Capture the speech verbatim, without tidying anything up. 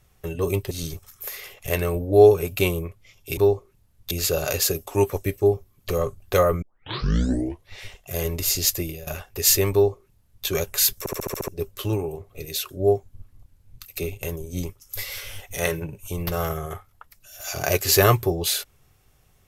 and low intensity. And then war again is uh, it's a group of people. There are there are and this is the uh, the symbol to express the plural. It is wo, okay, and yi. And in uh, uh, examples,